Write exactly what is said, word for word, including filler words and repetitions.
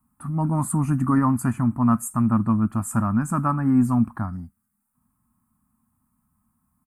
mogą służyć gojące się ponad standardowy czas rany zadane jej ząbkami.